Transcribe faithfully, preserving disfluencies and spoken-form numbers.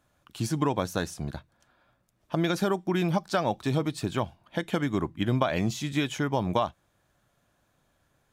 기습으로 발사했습니다. 한미가 새로 꾸린 확장 억제 협의체죠. 핵협의그룹 이른바 엔씨지의 출범과